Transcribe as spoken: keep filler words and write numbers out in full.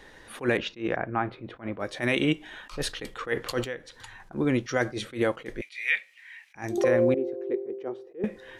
full H D at nineteen twenty by ten eighty. Let's click create project, and we're going to drag this video clip into here, and then we need to click adjust here